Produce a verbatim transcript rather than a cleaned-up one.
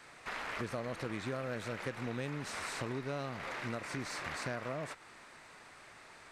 Des de la nostra visió, en aquests moments, saluda Narcís Serra.